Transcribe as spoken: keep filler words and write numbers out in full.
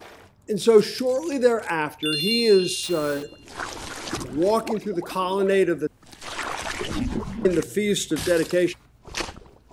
And so shortly thereafter, he is uh, walking through the colonnade of the in the Feast of Dedication.